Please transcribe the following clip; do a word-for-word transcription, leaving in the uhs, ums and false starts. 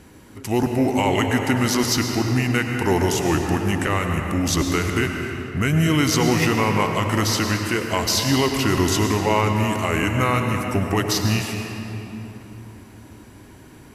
Tvorbu a legitimizaci podmínek pro rozvoj podnikání pouze tehdy, není-li založena na agresivitě a síle při rozhodování a jednání v komplexních